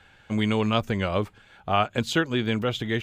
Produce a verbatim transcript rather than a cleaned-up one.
we know nothing of. Uh, and certainly the investigation